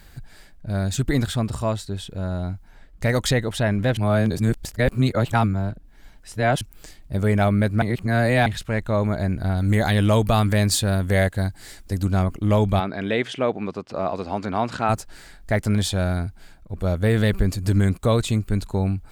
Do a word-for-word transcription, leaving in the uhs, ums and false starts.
Uh, super interessante gast, dus uh, kijk ook zeker op zijn website. En wil je nou met mij uh, in gesprek komen en uh, meer aan je loopbaanwensen werken. Want ik doe namelijk loopbaan en levensloop, omdat het uh, altijd hand in hand gaat. Kijk dan eens uh, op uh, w w w punt de munk coaching punt com